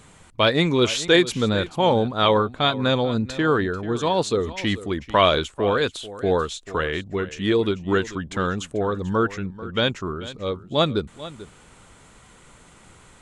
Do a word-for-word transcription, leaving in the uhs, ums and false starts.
By English statesmen at home, our continental interior was also chiefly prized for its forest trade, which yielded rich returns for the merchant adventurers of London.